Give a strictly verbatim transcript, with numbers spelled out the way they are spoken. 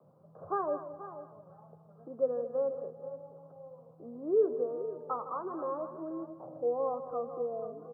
Twice, you get an advantage. You get an automatically coral token.